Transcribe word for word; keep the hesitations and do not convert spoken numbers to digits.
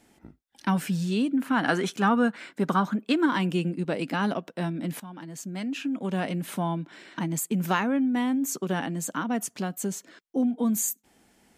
Auf jeden Fall. Also ich glaube, wir brauchen immer ein Gegenüber, egal ob ähm, in Form eines Menschen oder in Form eines Environments oder eines Arbeitsplatzes, um uns